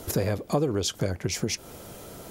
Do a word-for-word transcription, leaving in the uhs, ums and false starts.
If they have other risk factors for